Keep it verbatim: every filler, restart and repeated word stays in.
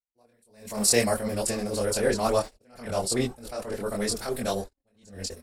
A lot of immigrants will land from, say, Markham and Milton and those other outside areas in Ottawa. They're not coming to Belleville. So we, in this pilot project, work on ways of how we can Belleville when needs immigrants in.